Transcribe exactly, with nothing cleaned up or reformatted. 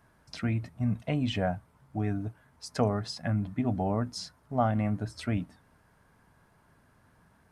Street in Asia with stores and billboards lining the street.